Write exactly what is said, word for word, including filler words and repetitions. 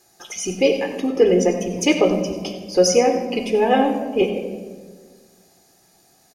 Participer à toutes les activités politiques, sociales, culturelles et